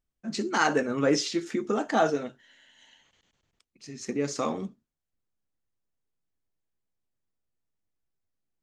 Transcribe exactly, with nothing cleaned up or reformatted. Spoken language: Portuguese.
De nada, né? Não vai existir fio pela casa, né? Seria só um.